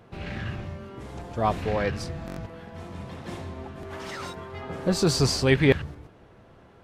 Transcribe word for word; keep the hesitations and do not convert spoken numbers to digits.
Drop voids. This is a sleepy.